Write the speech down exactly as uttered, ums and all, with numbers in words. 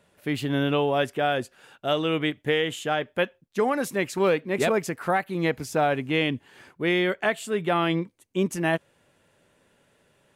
fishing, and it always goes a little bit pear-shaped. But join us next week. Next yep. week's a cracking episode again. We're actually going international.